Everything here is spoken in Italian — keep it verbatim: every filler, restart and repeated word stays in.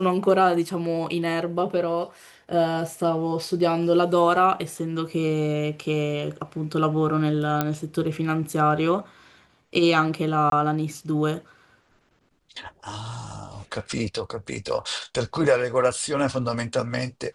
sono ancora, diciamo, in erba, però eh, stavo studiando la Dora, essendo che, che, appunto lavoro nel, nel settore finanziario e anche la, la NIS due. Ah, ho capito, ho capito. Per cui la regolazione fondamentalmente